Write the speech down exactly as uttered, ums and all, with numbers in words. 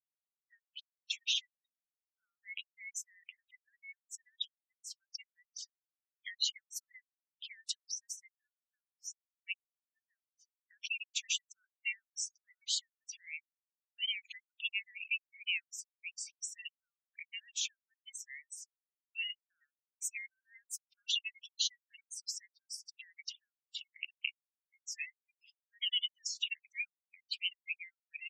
就是呃来听一下看这个内容资料中的所讲的是要使用素材是要从四岁到五岁为当时就是做 videos like show material whenever generating videos makes you set or not show the difference but zero lines of documentation makes you set to strict material and so we're going to just check out and try to figure out what